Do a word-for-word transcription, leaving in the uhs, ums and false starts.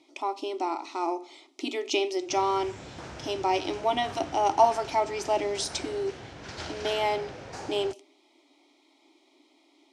talking about how Peter, James, and John came by. In one of uh, Oliver Cowdery's letters to a man named